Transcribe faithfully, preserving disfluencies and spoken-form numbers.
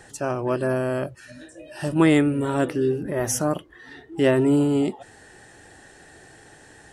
حتى ولا. المهم هذا الاعصار يعني